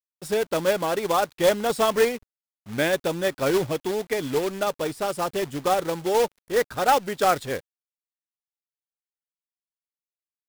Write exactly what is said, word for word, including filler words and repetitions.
તમે મારી વાત કેમ ન સાંભળી? મેં તમને કહ્યું હતું કે લોનના પૈસા સાથે જુગાર રમવો એ ખરાબ વિચાર છે.